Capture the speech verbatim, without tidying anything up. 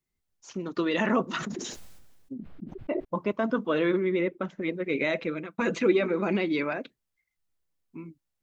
si no tuviera ropa. ¿O qué tanto podré vivir mi vida viendo que cada que va una patrulla me van a llevar? Mm.